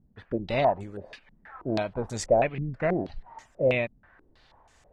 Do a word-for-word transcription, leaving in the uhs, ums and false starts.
been dad. He was a business guy, but he was dad. And